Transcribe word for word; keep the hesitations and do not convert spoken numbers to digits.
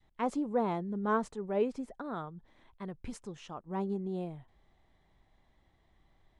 As he ran, the master raised his arm, and a pistol shot rang in the air.